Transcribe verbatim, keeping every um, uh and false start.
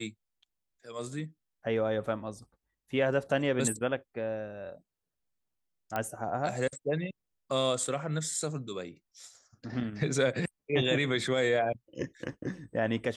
ايه، فاهم قصدي؟ ايوه ايوه فاهم قصدك. في اهداف تانية بس بالنسبه لك آه، عايز تحققها؟ اهداف تاني، اه الصراحه نفسي اسافر دبي. هي غريبه شويه يعني. يعني